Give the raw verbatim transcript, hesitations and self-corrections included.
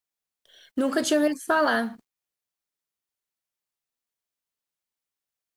Nunca tinha ouvido falar.